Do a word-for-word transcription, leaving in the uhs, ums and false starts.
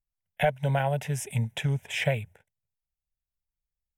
Abnormalities in tooth shape.